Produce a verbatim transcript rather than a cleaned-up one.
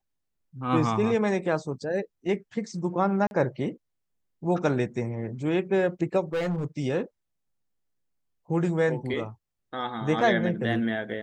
तो हाँ हाँ इसके हाँ। लिए मैंने क्या सोचा है, एक फिक्स दुकान ना करके वो कर लेते हैं, जो एक पिकअप वैन होती है, होर्डिंग वैन ओके। पूरा। हाँ हाँ, आ देखा है गया कि नहीं मैं ध्यान कभी? में, आ गया।